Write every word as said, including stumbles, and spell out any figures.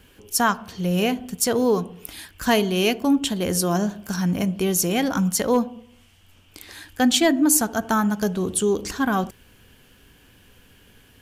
chak hle ta cheu khai le kong thale zol ka han en tir zel ang cheu kan chian masak ata na ka du chu tharau